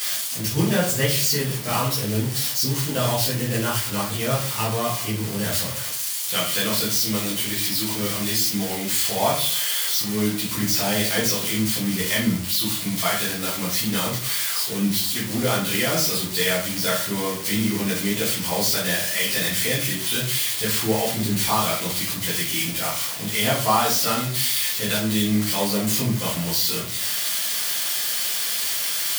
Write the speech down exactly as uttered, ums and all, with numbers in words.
Und hundertsechzehn Beamtinnen suchten daraufhin in der Nacht nach ihr, aber eben ohne Erfolg. Ja, dennoch setzte man natürlich die Suche am nächsten Morgen fort. Sowohl die Polizei als auch eben Familie M suchten weiterhin nach Martina. Und ihr Bruder Andreas, also der, wie gesagt, nur wenige hundert Meter vom Haus seiner Eltern entfernt lebte, der fuhr auch mit dem Fahrrad noch die komplette Gegend ab. Und er war es dann, der dann den grausamen Fund machen musste.